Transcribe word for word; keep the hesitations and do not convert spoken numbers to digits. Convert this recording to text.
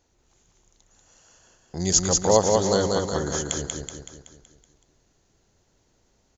Низкопрофильные покрышки.